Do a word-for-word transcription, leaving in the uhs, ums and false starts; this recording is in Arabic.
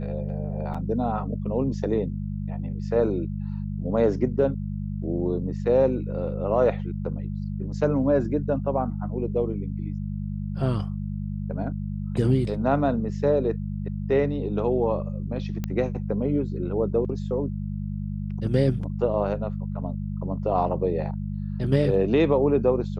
آآ عندنا ممكن أقول مثالين، يعني مثال مميز جدًا ومثال آآ رايح للتميُّز. المثال المميز جدًا طبعًا هنقول الدوري الإنجليزي. آه. تمام؟ جميل. إنما المثال التاني اللي هو ماشي في اتجاه التميُّز اللي هو الدوري السعودي. تمام. منطقة هنا ف كمن كمنطقة عربية يعني. تمام. آآ ليه باقول الدوري السعودي؟